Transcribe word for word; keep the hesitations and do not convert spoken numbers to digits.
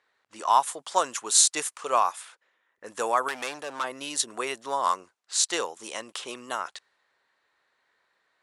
The awful plunge was stiff put off, and though I remained on my knees and waited long, still the end came not.